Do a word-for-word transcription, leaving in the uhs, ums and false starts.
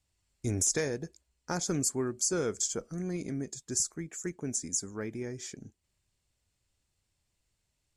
Instead, atoms were observed to only emit discrete frequencies of radiation.